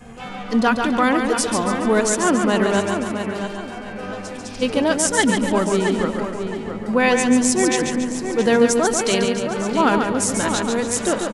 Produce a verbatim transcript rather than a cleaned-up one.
In Doctor Barnacutt's hall, where a sound might have taken outside before being broken, whereas in the surgery, where there was less data, an alarm was smashed where it stood.